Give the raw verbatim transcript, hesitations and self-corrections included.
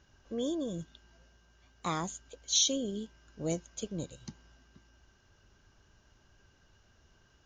"Meenie?" asked she with dignity.